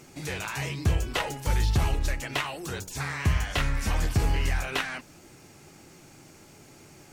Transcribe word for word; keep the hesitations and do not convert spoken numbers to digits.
Then I ain't gon' go for this tone checking all the time. Talking to me out of line.